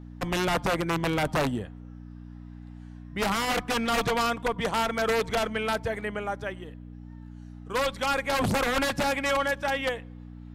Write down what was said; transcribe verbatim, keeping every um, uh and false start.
मिलना चाहिए कि नहीं मिलना चाहिए? बिहार के नौजवान को बिहार में रोजगार मिलना चाहिए कि नहीं मिलना चाहिए? रोजगार के अवसर होने चाहिए कि नहीं होने चाहिए?